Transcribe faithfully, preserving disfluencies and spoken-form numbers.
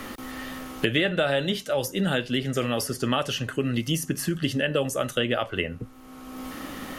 Wir werden daher nicht aus inhaltlichen, sondern aus systematischen Gründen die diesbezüglichen Änderungsanträge ablehnen.